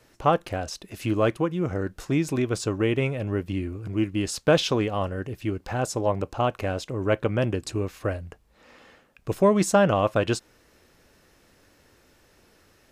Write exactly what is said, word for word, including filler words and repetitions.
podcast. If you liked what you heard, please leave us a rating and review, and we'd be especially honored if you would pass along the podcast or recommend it to a friend. Before we sign off, I just